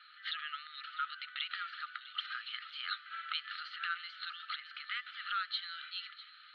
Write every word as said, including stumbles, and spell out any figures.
Crveno more navodi britanska pomorska agencija. Pet do sedemnaest ur ukrajinske dece vraćeno od njih.